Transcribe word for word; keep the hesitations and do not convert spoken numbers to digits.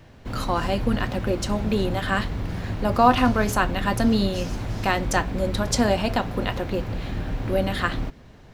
ขอให้คุณอัธกฤษโชคดีนะคะแล้วก็ทางบริษัทนะคะจะมีการจัดเงินชดเชยให้กับคุณอัธกฤษด้วยนะคะ